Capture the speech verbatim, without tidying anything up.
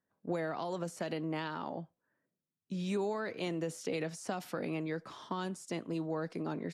where all of a sudden now you're in this state of suffering and you're constantly working on your